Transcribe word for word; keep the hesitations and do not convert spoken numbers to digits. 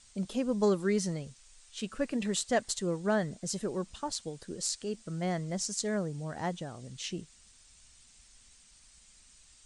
Incapable of reasoning, she quickened her steps to a run as if it were possible to escape a man necessarily more agile than she.